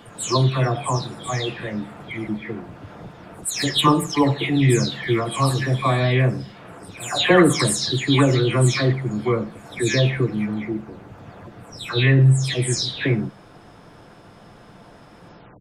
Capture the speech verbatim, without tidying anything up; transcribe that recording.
long-term part of I A K U D P. Six months block India to uh, part of F I A M. A fair request to see whether there's unfaithful work to their children and young people. And then, as you can see,